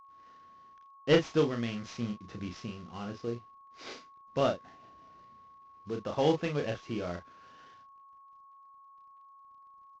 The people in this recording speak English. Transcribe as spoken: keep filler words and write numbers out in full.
It still remains seen, to be seen, honestly. But with the whole thing with F T R,